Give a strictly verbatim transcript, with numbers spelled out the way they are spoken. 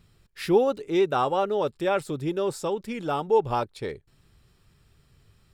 શોધ એ દાવાનો અત્યાર સુધીનો સૌથી લાંબો ભાગ છે.